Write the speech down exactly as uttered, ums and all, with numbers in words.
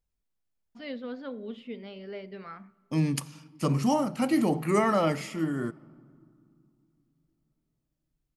所以说是舞曲那一类，对吗？嗯，怎么说呢？他这首歌呢是